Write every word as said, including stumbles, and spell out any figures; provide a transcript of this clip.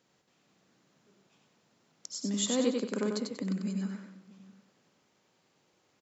смешарики против пингвинов